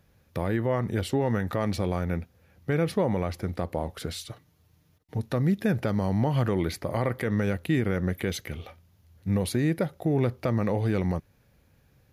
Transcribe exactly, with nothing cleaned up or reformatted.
taivaan ja Suomen kansalainen meidän suomalaisten tapauksessa. Mutta miten tämä on mahdollista arkemme ja kiireemme keskellä? No siitä kuulet tämän ohjelman.